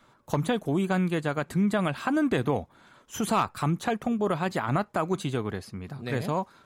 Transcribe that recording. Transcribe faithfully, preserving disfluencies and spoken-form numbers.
검찰 고위 관계자가 등장을 하는데도 수사, 감찰 통보를 하지 않았다고 지적을 했습니다. 네. 그래서